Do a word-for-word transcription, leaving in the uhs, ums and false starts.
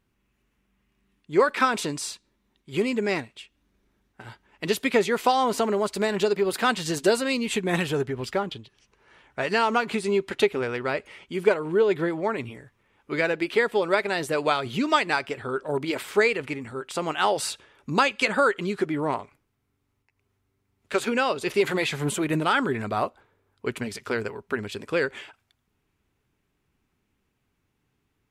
Your conscience, you need to manage. Uh, and just because you're following someone who wants to manage other people's consciences doesn't mean you should manage other people's consciences. Right? Now, I'm not accusing you particularly, right? You've got a really great warning here. We got to be careful and recognize that while you might not get hurt or be afraid of getting hurt, someone else might get hurt and you could be wrong. Because who knows if the information from Sweden that I'm reading about, which makes it clear that we're pretty much in the clear,